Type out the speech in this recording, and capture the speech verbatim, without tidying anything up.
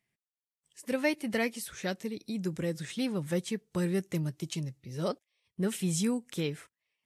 Здравейте, драги слушатели, и добре дошли във вече първият тематичен епизод на Physio Cave.